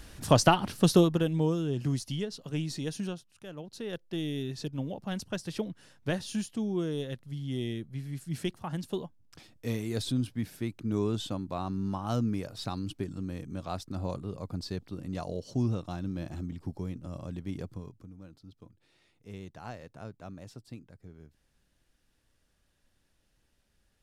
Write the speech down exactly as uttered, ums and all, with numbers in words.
fra start, forstået på den måde, Luis Diaz og Riise. Jeg synes også, du skal have lov til at øh, sætte nogle ord på hans præstation. Hvad synes du, øh, at vi, øh, vi, vi fik fra hans fødder? Jeg synes, vi fik noget, som var meget mere sammenspillet med, med resten af holdet og konceptet, end jeg overhovedet havde regnet med, at han ville kunne gå ind og, og levere på, på nuværende tidspunkt. Der er, der, der er masser af ting, der kan